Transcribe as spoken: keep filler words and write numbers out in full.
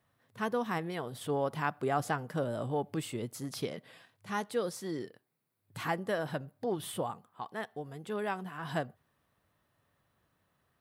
他都还没有说他不要上课了或不学之前，他就是谈得很不爽。好，那我们就让他很